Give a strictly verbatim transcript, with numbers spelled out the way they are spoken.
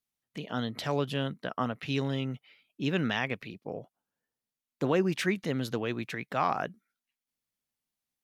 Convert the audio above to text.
the unintelligent, the unappealing, even MAGA people, the way we treat them is the way we treat God.